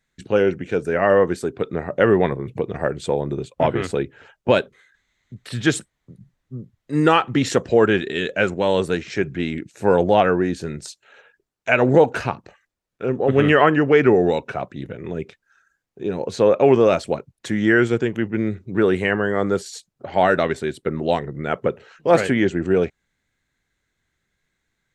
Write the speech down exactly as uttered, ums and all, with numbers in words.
players because they are obviously putting their, every one of them is putting their heart and soul into this, obviously, mm-hmm. but to just not be supported as well as they should be for a lot of reasons at a World Cup, and mm-hmm. when you're on your way to a World Cup, even like, you know, so over the last, what, two years, I think we've been really hammering on this hard. Obviously, it's been longer than that, but the last right. two years, we've really